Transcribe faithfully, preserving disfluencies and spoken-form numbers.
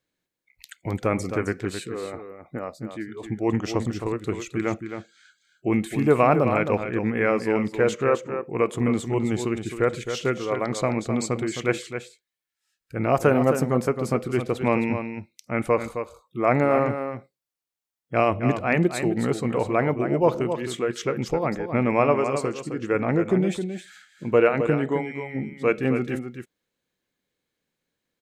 Und dann sind wir wirklich, äh, ja, sind die auf den Boden geschossen wie verrückt, solche Spieler. Und viele waren dann halt auch eben eher so ein Cash Grab oder zumindest wurden nicht so richtig fertiggestellt oder langsam und dann ist natürlich schlecht. Der Nachteil im ganzen Konzept ist natürlich, dass man einfach lange ja, mit einbezogen ist und auch lange beobachtet, wie es vielleicht schleppend vorangeht. Ne? Normalerweise ist halt Spiele, die werden angekündigt und bei der Ankündigung, seitdem sind die